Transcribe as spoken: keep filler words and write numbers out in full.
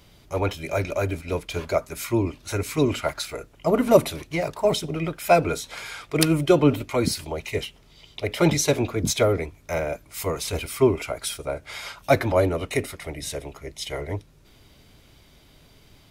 I went to the, I'd, I'd have loved to have got the Fruil, set of Fruil tracks for it. I would have loved to. Yeah, of course, it would have looked fabulous. But it would have doubled the price of my kit. Like twenty-seven quid sterling uh, for a set of Fruil tracks for that. I can buy another kit for twenty-seven quid sterling.